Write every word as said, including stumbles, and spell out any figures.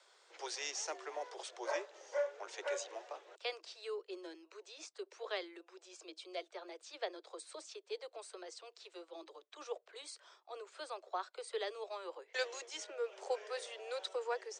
Poser simplement pour se poser, on le fait quasiment pas. Ken Keough est non-bouddhiste. Pour elle, le bouddhisme est une alternative à notre société de consommation qui veut vendre toujours plus en nous faisant croire que cela nous rend heureux. Le bouddhisme propose une autre voie que